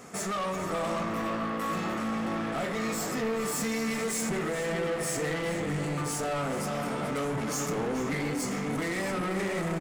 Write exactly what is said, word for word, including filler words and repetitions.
Long gone, I can still see the spirit sailing inside. I know the stories we're in.